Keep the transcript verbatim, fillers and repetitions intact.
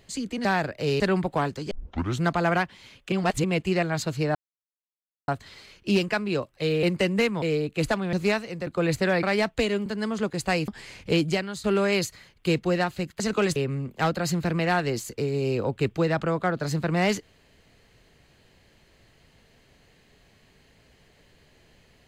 Sí, tiene que estar eh, un poco alto. Ya es una palabra que va metida en la sociedad. Y en cambio, eh, entendemos eh, que está muy en sociedad entre el colesterol y la raya, pero entendemos lo que está ahí. Eh, ya no solo es que pueda afectar el colesterol eh, a otras enfermedades eh, o que pueda provocar otras enfermedades.